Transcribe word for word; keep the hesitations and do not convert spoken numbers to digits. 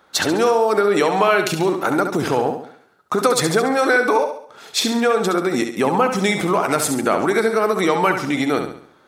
작년에는 연말 기분 안 났고요. 그렇다고 재작년에도 십 년 전에도 연말 분위기 별로 안 났습니다. 우리가 생각하는 그 연말 분위기는